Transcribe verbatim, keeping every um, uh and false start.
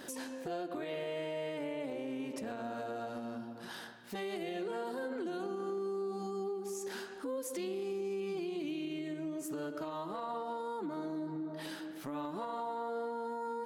the greater villain loose, who steals the common from